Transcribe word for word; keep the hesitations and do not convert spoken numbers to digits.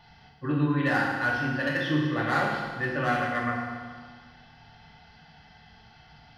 produirà els interessos legals des de la reclamació.